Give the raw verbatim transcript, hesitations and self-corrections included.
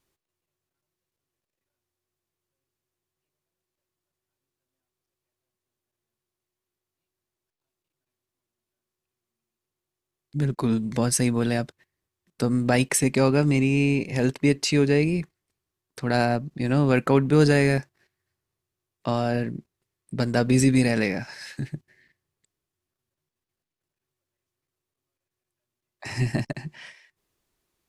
बिल्कुल, बहुत सही बोले आप। तो बाइक से क्या होगा, मेरी हेल्थ भी अच्छी हो जाएगी, थोड़ा यू नो वर्कआउट भी हो जाएगा, और बंदा बिजी भी रह लेगा।